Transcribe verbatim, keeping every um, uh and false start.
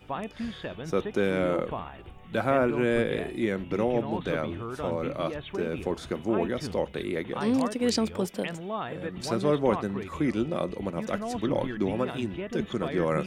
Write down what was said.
Så att eh, det här är en bra modell för att folk ska våga starta eget. Mm, jag tycker det känns positivt. Sen så har det varit en skillnad om man haft aktiebolag. Då har man inte kunnat göra en